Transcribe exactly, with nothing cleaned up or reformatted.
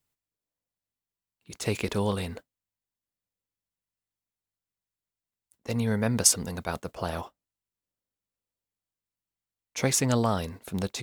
You take it all in. Then you remember something about the plough. Tracing a line from the two